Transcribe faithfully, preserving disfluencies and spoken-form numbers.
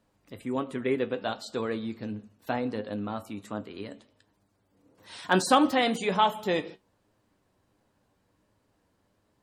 If you want to read about that story, you can find it in Matthew twenty-eight. And sometimes you have to